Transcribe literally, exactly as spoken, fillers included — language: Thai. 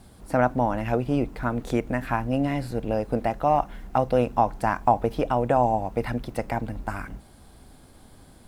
สำหรับหมอนะคะวิธีหยุดความคิดนะคะง่ายๆสุดๆเลยคุณแต่ก็เอาตัวเองออกจากออกไปที่ outdoor ไปทำกิจกรรมต่าง